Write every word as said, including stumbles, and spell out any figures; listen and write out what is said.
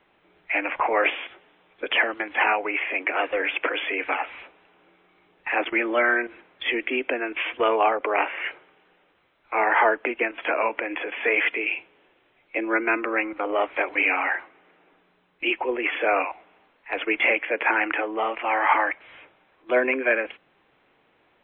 and of course, determines how we think others perceive us. As we learn to deepen and slow our breath, our heart begins to open to safety in remembering the love that we are. Equally so, as we take the time to love our hearts, learning that it's